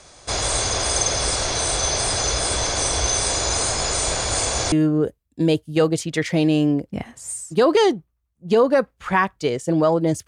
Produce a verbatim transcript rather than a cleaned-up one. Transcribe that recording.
To make yoga teacher training. Yes. Yoga, yoga practice and wellness